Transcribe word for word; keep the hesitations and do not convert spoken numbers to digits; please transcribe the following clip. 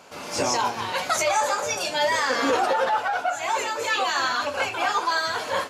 小孩，谁要相信你们啊？谁要相信啊？可以不要吗？